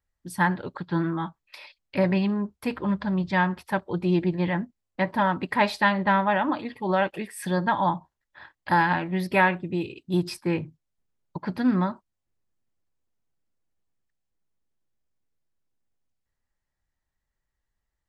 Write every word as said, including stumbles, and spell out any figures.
Sen de okudun mu? E, benim tek unutamayacağım kitap o diyebilirim. Ya tamam birkaç tane daha var ama ilk olarak ilk sırada o. E, Rüzgar gibi geçti. Okudun mu?